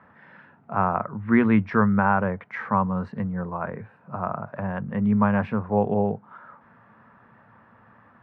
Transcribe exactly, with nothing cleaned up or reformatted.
uh, really dramatic traumas in your life, uh, and and you might ask yourself, well, well,